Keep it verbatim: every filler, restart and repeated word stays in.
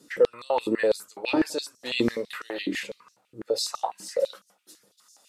Nature knows me as the wisest being in creation, the sun said.